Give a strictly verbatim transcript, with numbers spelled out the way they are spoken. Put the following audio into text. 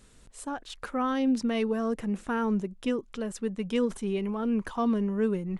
Such crimes may well confound the guiltless with the guilty in one common ruin,